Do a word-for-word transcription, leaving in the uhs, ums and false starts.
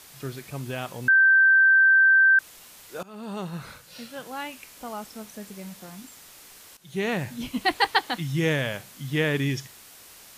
as it comes out on. Uh, Is it like the last two episodes of Game of Thrones? Yeah. Yeah. Yeah, yeah, it is.